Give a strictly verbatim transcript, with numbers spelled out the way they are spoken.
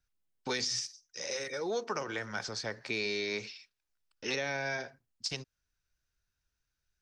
Pues eh, hubo problemas, o sea que era,